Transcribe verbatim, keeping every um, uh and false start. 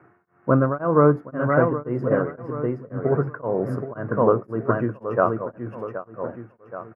When the railroads penetrated these areas, imported coal supplanted locally produced charcoal.